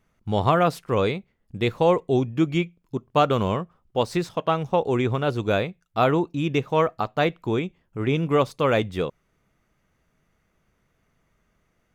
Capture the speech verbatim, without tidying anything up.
মহাৰাষ্ট্ৰই দেশৰ ঔদ্যোগিক উৎপাদনৰ পঁচিছ শতাংশ অৰিহণা যোগায় আৰু ই দেশৰ আটাইতকৈ ঋণগ্ৰস্ত ৰাজ্য।